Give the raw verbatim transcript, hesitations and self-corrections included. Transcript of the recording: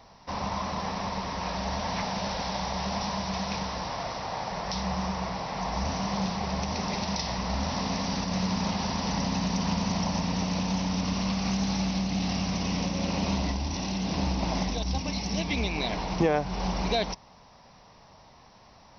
Somebody's living in there. Yeah. You got